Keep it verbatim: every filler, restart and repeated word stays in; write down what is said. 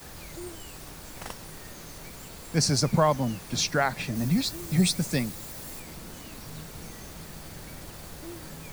This is a problem, distraction. And here's, here's the thing.